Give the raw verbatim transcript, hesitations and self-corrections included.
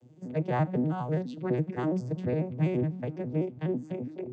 The gap in knowledge when it comes to treating pain effectively and safely.